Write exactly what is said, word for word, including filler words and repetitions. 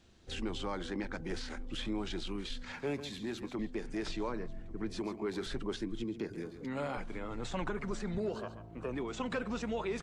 Os meus olhos em minha cabeça, do Senhor Jesus, antes mesmo que eu me perdesse. E olha, eu vou lhe dizer uma coisa, eu sempre gostei muito de me perder. Ah, Adriano, eu só não quero que você morra, entendeu? Eu só não quero que você morra.